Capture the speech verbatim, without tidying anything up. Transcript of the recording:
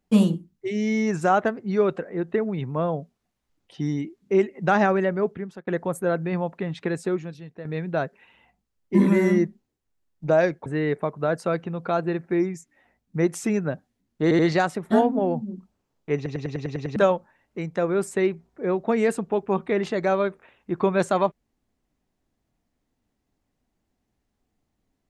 Sim. Exatamente. E outra, eu tenho um irmão que ele, na real, ele é meu primo, só que ele é considerado meu irmão porque a gente cresceu junto, a gente tem a mesma idade. Ele Uhum. vai fazer faculdade, só que no caso ele fez medicina. Ele já se Ah, formou. Ele já, já- já- já- já- já- então, então eu sei, eu conheço um pouco porque ele chegava e conversava